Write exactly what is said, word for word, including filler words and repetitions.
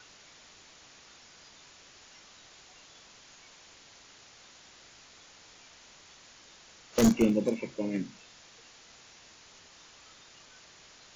Entiendo perfectamente.